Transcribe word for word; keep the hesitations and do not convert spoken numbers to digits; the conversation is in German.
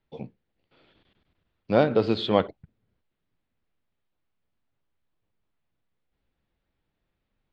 Ne? Das ist schon mal